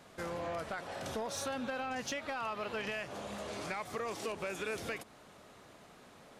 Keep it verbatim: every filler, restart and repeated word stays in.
Jo, tak to jsem teda nečekal, protože naprosto bez respektu.